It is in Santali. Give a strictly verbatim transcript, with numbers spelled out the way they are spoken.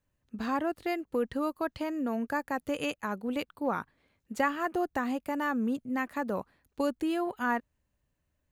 ᱵᱷᱟᱨᱚᱛ ᱨᱮᱱ ᱯᱟᱹᱴᱷᱣᱟᱹ ᱠᱚ ᱴᱷᱮᱱ ᱱᱚᱝᱠᱟ ᱠᱟᱛᱮᱜ ᱮ ᱟᱹᱜᱩᱞᱮᱫ ᱠᱚᱣᱟ ᱡᱟᱦᱟᱸ ᱫᱚ ᱛᱟᱦᱮᱸᱠᱟᱱᱟ ᱢᱤᱫ ᱱᱟᱠᱷᱟ ᱫᱚ ᱯᱟᱹᱛᱭᱟᱹᱣ ᱟᱨ